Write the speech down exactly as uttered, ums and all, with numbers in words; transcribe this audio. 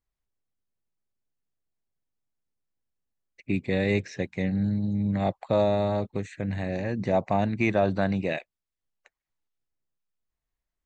ठीक है, एक सेकंड। आपका क्वेश्चन है, जापान की राजधानी क्या है?